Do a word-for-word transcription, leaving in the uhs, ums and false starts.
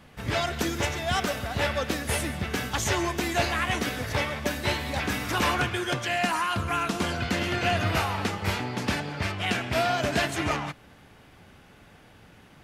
You're the cutest jam I ever did see. I sure will meet a lot with the company. Come on and do the jailhouse rock with me. Let it rock. Everybody, let's rock.